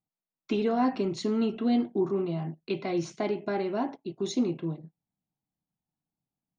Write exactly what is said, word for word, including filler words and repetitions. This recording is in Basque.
Tiroak entzun nituen urrunean, eta ehiztari pare bat ikusi nituen.